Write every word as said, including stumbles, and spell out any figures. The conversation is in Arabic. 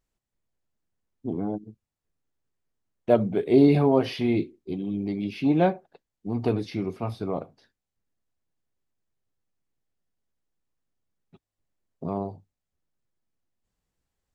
تمام. طب ايه هو الشيء اللي بيشيلك وانت بتشيله في نفس الوقت؟ اه.